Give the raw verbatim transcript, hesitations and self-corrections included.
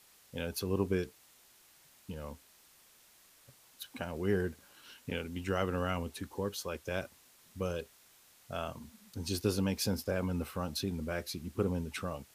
You know, it's a little bit, you know, it's kind of weird, you know, to be driving around with two corpses like that. But um, it just doesn't make sense to have them in the front seat and the back seat. You put them in the trunk.